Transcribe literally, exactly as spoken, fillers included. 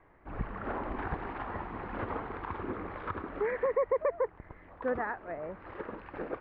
Go that way.